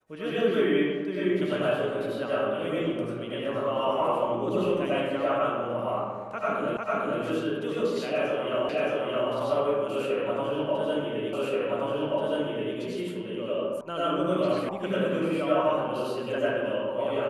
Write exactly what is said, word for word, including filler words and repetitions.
我觉得对于对于学生来说可能是这样，因为你不是每天都要画画，如果说在家办公的话，他可能他可能就是就就起来之后要起来之后要稍微科学，然后就是保证你的一个学，然后就是保证你的一个基础的一个。那如果你你可能会需要花很多时间在那个保养